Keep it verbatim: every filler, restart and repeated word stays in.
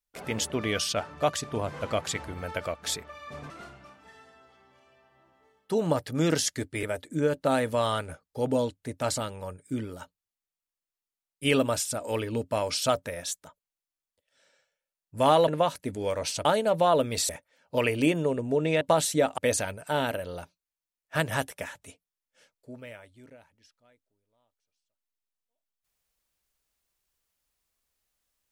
studiossa kaksituhattakaksikymmentäkaksi. Tummat myrskypiivät yötaivaan kobolttitasangon yllä. Ilmassa oli lupaus sateesta. Valvan vahtivuorossa aina valmis oli linnun munia pasja pesän äärellä. Hän hätkähti. Kumea jyrähdys kaikui laaksossa.